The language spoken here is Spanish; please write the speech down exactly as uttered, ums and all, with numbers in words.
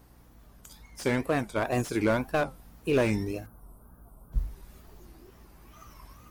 Se encuentra en Sri Lanka y la India.